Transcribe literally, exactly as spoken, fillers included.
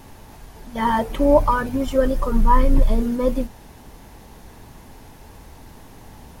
The two are usually combined in medieval